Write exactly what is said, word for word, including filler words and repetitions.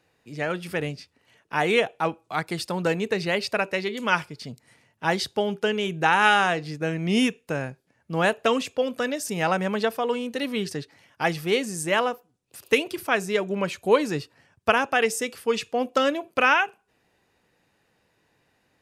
Já é o diferente. Aí, a, a questão da Anitta já é estratégia de marketing. A espontaneidade da Anitta não é tão espontânea assim. Ela mesma já falou em entrevistas. Às vezes, ela tem que fazer algumas coisas para parecer que foi espontâneo, para